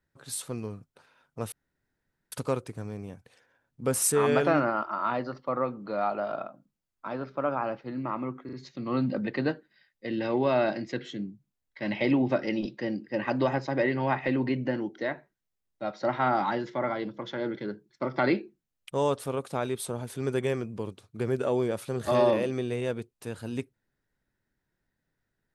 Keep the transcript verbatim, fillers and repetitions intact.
كريستوفر نولان. انا افتكرت كمان يعني. بس عامة ال... انا عايز اتفرج على عايز اتفرج على فيلم عمله كريستوفر نولان قبل كده، اللي هو انسبشن. كان حلو ف... يعني كان كان حد واحد صاحبي قال لي ان هو حلو جدا وبتاع. فبصراحة عايز اتفرج عليه، ما اتفرجتش عليه قبل كده، اتفرجت عليه. اه اتفرجت عليه بصراحة. الفيلم ده جامد برضه، جامد قوي. افلام الخيال اه العلمي اللي هي بتخليك